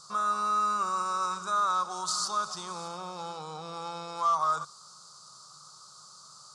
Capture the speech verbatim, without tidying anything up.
من ذا غصة وعذاب